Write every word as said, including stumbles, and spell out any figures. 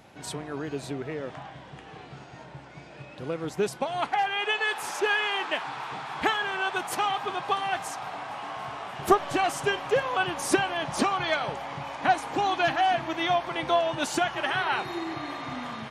Swinger Rita Zuhair delivers this ball, headed, and it's in! Headed at the top of the box from Justin Dillon in San Antonio. Has pulled ahead with the opening goal in the second half.